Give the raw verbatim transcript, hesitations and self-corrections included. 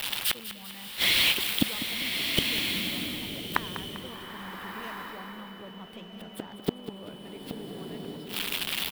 fullmåne. Jag kan inte se att det är återkommande problem att jag någon gång har tänkt att så här, åh, när det är fullmåne då